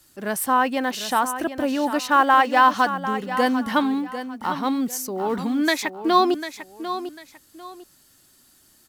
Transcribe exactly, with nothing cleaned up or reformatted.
रसायनशास्त्रप्रयोगशालायाः दुर्गन्धम् अहं सोढुं न शक्नोमि।